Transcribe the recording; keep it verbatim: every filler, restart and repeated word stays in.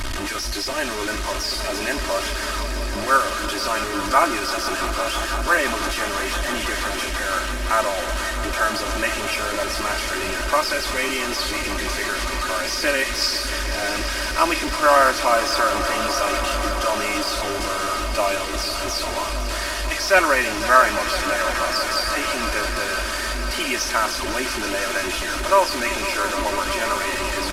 and just design rule inputs as an input, where design rule values as an input, we're able to generate any differential pair at all in terms of making sure that it's matched for linear process gradients. We can configure it for aesthetics, um, and we can prioritize certain things like dummies over dials and so on. Accelerating very much the layout process, taking the, the tedious task away from the layout engineer, but also making sure that what we're generating is